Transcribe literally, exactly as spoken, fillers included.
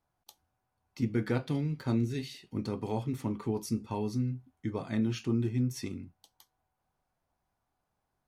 Die Begattung kann sich, unterbrochen von kurzen Pausen, über eine Stunde hinziehen.